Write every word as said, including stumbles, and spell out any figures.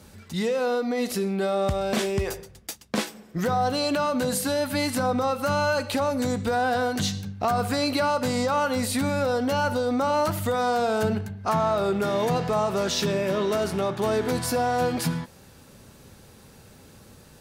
Yeah, me tonight. Running on the surface, I'm of the concrete bench. I think I'll be honest, you're never my friend. I don't know about that shit, let's not play pretend.